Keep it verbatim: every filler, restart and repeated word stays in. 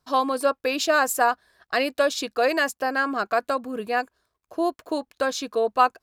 हो म्हजो पेशा आसा आनी तो शिकयनासतना म्हाका तो भुरग्यांक खूब खूब तो शिकोवपाक